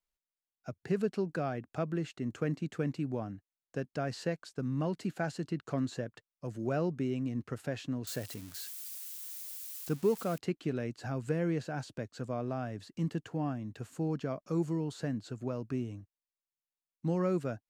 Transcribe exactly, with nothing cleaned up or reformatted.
a pivotal guide published in twenty twenty-one that dissects the multifaceted concept of well-being in professional settings. The book articulates how various aspects of our lives intertwine to forge our overall sense of well-being. Moreover,